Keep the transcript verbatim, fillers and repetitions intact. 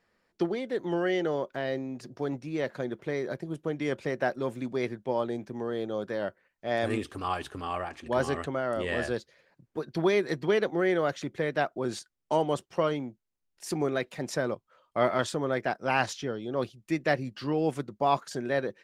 the way that Moreno and Buendia kind of played, I think it was Buendia played that lovely weighted ball into Moreno there. Um, I think it was Kamara. It was Kamara actually. Was Kamara. it Kamara? Yeah. Was it? But the way the way that Moreno actually played that was almost prime someone like Cancelo or, or someone like that last year. You know, he did that. He drove at the box and let it